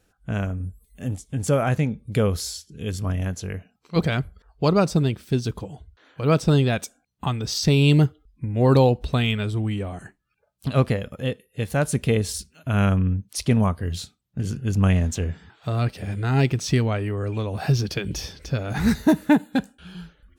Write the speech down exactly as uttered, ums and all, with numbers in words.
Um, and and so I think ghosts is my answer. Okay. What about something physical? What about something that's on the same mortal plane as we are? Okay. If that's the case, um, skinwalkers is, is my answer. Okay. Now I can see why you were a little hesitant to...